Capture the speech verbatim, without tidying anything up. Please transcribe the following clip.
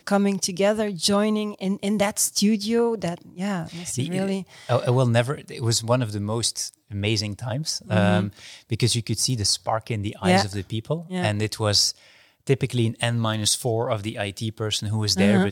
coming together, joining in, in that studio. That yeah, it's really. I, I will never. It was one of the most amazing times mm-hmm. um, because you could see the spark in the eyes yeah. of the people, yeah. and it was typically an N minus four of the I T person who was there, mm-hmm.